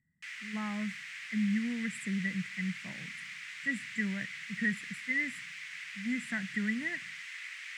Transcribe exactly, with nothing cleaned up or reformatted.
love, and you will receive it in tenfold. Just do it, because as soon as you start doing it,